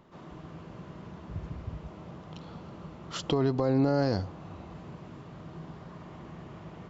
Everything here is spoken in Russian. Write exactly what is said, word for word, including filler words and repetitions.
что ли больная